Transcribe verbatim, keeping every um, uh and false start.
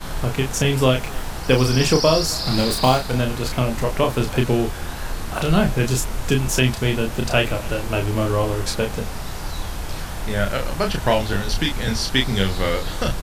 Like, it seems like there was initial buzz and there was hype, and then it just kind of dropped off as people, I don't know, there just didn't seem to be the, the take-up that maybe Motorola expected. Yeah, a, a bunch of problems there. And, speak, and speaking of... Uh,